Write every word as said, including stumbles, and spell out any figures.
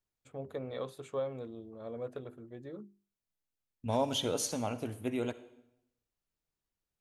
مش ممكن يقص شوية من العلامات اللي في الفيديو؟ ما هو مش هيقسم معلومات اللي في الفيديو، يقول لك